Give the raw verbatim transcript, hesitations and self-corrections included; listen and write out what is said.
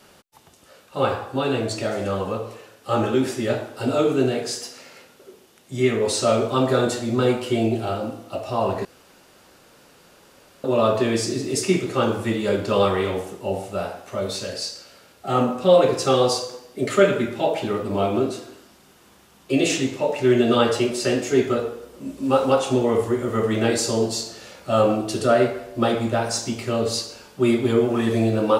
Hi, my name's Gary Nava. I'm a luthier, and over the next year or so I'm going to be making um, a parlour. What I do is, is, is keep a kind of video diary of, of that process. Um, parlour guitars, incredibly popular at the moment. Initially popular in the nineteenth century, but much more of, of a renaissance um, today. Maybe that's because we, we're all living in a much